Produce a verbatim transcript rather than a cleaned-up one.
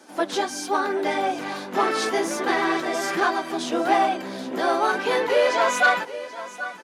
For just one day, watch this madness, colorful charade. No one can be just like